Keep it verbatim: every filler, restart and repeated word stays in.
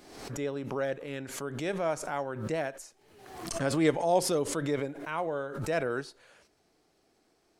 daily bread, and forgive us our debts, as we have also forgiven our debtors.